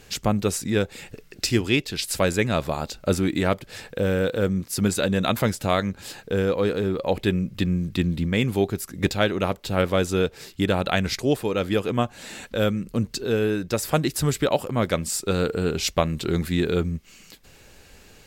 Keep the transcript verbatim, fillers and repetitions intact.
spannend, dass ihr theoretisch zwei Sänger wart. Also ihr habt äh, ähm, zumindest in den Anfangstagen äh, auch den, den, den, die Main Vocals geteilt oder habt teilweise, jeder hat eine Strophe oder wie auch immer. Ähm, und äh, das fand ich zum Beispiel auch immer ganz äh, spannend irgendwie. Ähm,